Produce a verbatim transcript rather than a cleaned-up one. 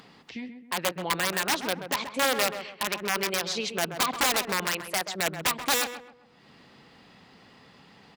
plus avec moi-même. Avant, je me battais là, avec mon énergie, je me battais avec mon mindset, je me battais